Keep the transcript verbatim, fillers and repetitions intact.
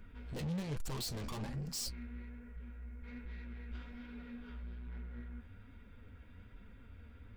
Let me know your thoughts in the comments.